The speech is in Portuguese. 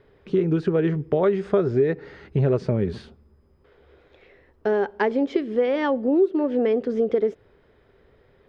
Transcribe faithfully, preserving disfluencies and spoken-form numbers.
que a indústria do varejo pode fazer em relação a isso? Uh, a gente vê alguns movimentos interessantes